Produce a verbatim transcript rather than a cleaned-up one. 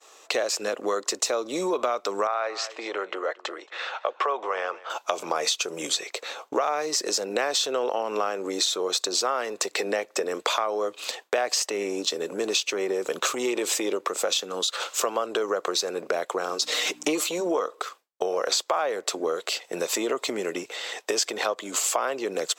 Cast Network to tell you about the Rise Theater Directory, a program of Maestro Music. Rise is a national online resource designed to connect and empower backstage and administrative and creative theater professionals from underrepresented backgrounds. If you work or aspire to work in the theater community, this can help you find your next